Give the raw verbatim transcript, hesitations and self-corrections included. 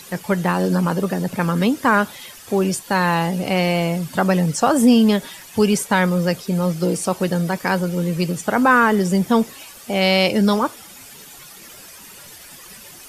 acordada na madrugada para amamentar, por estar é, trabalhando sozinha, por estarmos aqui nós dois só cuidando da casa, do Olivia e dos trabalhos. Então, é, eu não